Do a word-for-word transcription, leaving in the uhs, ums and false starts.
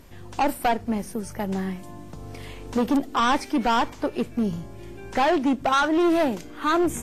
और फर्क महसूस करना है। लेकिन आज की बात तो इतनी ही। कल दीपावली है, हम